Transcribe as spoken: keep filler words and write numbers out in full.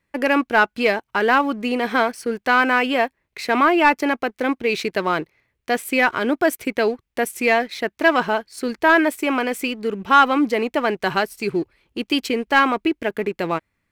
नगरं प्राप्य अलावुद्दीनः सुल्तानाय क्षमायाचनपत्रं प्रेषितवान्, तस्य अनुपस्थितौ तस्य शत्रवः सुल्तानस्य मनसि दुर्भावं जनितवन्तः स्युः इति चिन्तामपि प्रकटितवान्।